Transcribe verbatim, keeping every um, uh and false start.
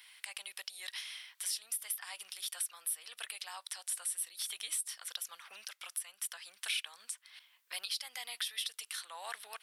gegenüber dir. Das Schlimmste ist eigentlich, dass man selber geglaubt hat, dass es richtig ist, also dass man hundert Prozent dahinter stand. Wann ist denn diesen Geschwistern klar geworden,